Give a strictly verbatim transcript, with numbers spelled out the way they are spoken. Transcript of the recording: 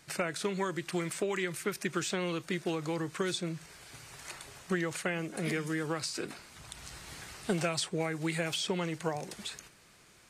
In fact, somewhere between forty and fifty percent of the people that go to prison reoffend and get rearrested. And that's why we have so many problems.